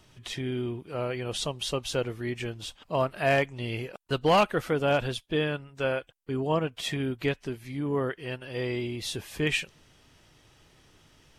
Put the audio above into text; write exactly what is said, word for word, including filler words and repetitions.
to uh, you know some subset of regions on Agni. The blocker for that has been that we wanted to get the viewer in a sufficient